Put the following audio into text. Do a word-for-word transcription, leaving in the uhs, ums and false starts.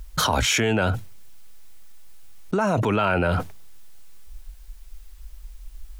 好吃呢？辣不辣呢？